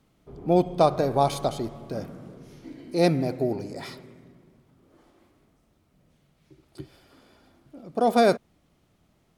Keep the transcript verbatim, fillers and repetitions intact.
Mutta te vastasitte, emme kulje. Profeetta